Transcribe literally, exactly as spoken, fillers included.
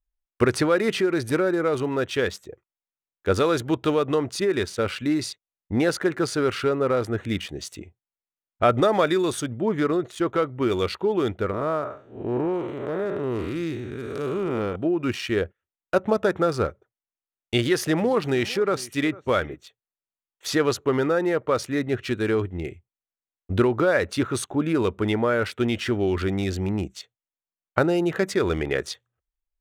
Противоречия раздирали разум на части. Казалось, будто в одном теле сошлись несколько совершенно разных личностей. Одна молила судьбу вернуть все как было, школу-интернат, будущее, отмотать назад. И если можно, еще раз стереть память. Все воспоминания последних четырех дней. Другая тихо скулила, понимая, что ничего уже не изменить. Она и не хотела менять.